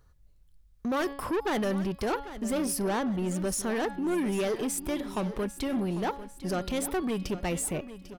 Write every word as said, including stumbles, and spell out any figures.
মই খুব আনন্দিত যে যোৱা বিছ বছৰত মোৰ ৰিয়েল ইষ্টেট সম্পত্তিৰ মূল্য যথেষ্ট বৃদ্ধি পাইছে।